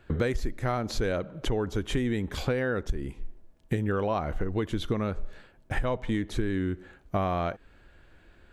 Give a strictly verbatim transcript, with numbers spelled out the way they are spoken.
a basic concept towards achieving clarity in your life, which is going to help you to uh,